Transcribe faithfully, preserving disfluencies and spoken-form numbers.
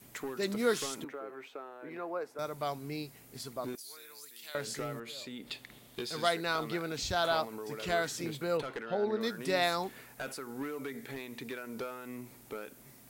towards then the you're front stupid. driver's side. You know what? It's not about me. It's about the one and only Kerosene driver's seat. This and right now I'm giving a shout out to Kerosene Bill, holding it down. That's a real big pain to get undone, but